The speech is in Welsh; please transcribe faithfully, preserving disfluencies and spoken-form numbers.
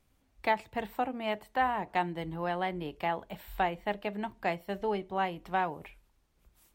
Gall perfformiad da ganddyn nhw eleni gael effaith ar gefnogaeth y ddwy blaid fawr.